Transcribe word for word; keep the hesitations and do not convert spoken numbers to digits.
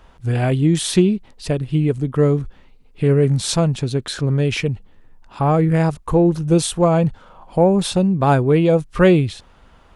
"There you see," said he of the Grove, hearing Sancho's exclamation, "how you have called this wine whoreson by way of praise.